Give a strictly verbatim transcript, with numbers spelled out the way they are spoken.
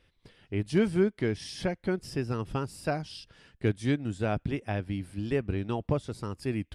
Et Dieu veut que chacun de ses enfants sache que Dieu nous a appelés à vivre libres et non pas se sentir